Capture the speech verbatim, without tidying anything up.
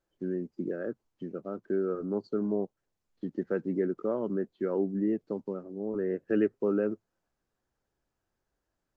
fumer une cigarette, tu verras que euh, non seulement tu t'es fatigué le corps, mais tu as oublié temporairement les, les problèmes